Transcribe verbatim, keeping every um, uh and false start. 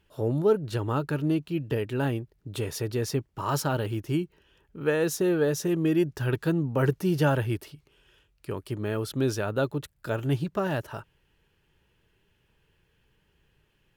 Homework जमा करने की डेडलाइन जैसे जैसे पास आ रही थी, वैसे वैसे मेरी धड़कन बढ़ती जा रही थी क्योंकि मैं उसमें ज़्यादा कुछ कर नहीं पाया था।